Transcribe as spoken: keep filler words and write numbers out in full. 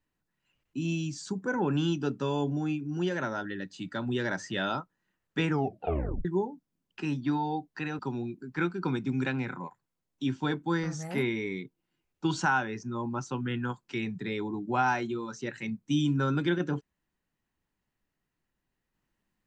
Y súper bonito todo, muy, muy agradable la chica, muy agraciada, pero algo que yo creo, como, creo que cometí un gran error. Y fue A pues ver. que tú sabes, ¿no? Más o menos que entre uruguayos y argentinos, no quiero que te